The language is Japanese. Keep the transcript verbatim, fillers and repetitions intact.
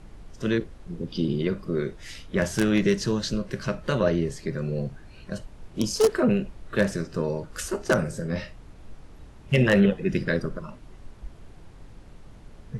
それ時よく安売りで調子乗って買ったはいいですけども、いっしゅうかんくらいすると腐っちゃうんですよね。変な匂いが出てきたりとか。